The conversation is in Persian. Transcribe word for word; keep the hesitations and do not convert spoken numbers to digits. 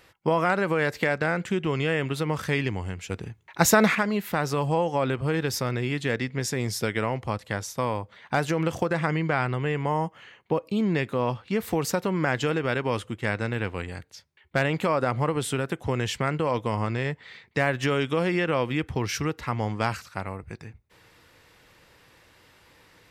واقعا روایت کردن توی دنیای امروز ما خیلی مهم شده. اصلا همین فضاها و قالب‌های رسانه‌ای جدید مثل اینستاگرام و پادکست‌ها، از جمله خود همین برنامه ما، با این نگاه یه فرصت و مجال برای بازگو کردن روایت، برای اینکه آدم‌ها رو به صورت کنشمند و آگاهانه در جایگاه یه راوی پرشور و تمام وقت قرار بده.